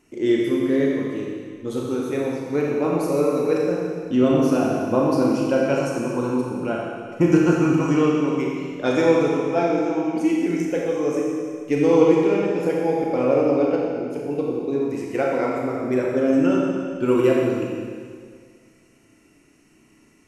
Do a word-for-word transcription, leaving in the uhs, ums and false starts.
Eh, ¿por qué? Porque nosotros decíamos, bueno, vamos a dar una vuelta y vamos a, vamos a visitar casas que no podemos comprar. Entonces nos íbamos como que hacemos nuestro plan, nos íbamos a un sitio, visitar cosas así, que no, literalmente, o sea, como que para dar una vuelta, en ese punto pues, no pudimos ni siquiera pagamos una comida fuera de nada, pero ya pues